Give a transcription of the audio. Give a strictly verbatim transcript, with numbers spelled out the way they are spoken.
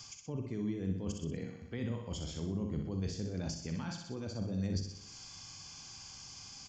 porque huye del postureo, pero os aseguro que puede ser de las que más puedas aprender